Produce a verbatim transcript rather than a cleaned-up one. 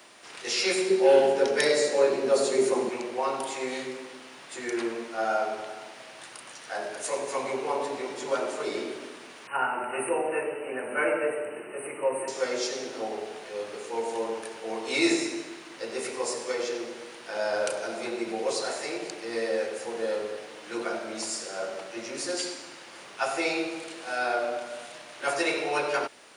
the shift of the base oil industry from Group one to to um, and from, from Group one to Group two and three have resulted in a very difficult situation, or uh, for, for or is a difficult situation, uh, and will be worse, I think, uh, for the lube and grease uh, producers. I think uh, naphthalene oil can